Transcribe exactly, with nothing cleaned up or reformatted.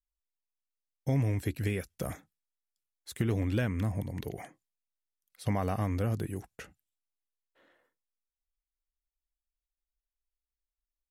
Om hon fick veta, skulle hon lämna honom då, som alla andra hade gjort.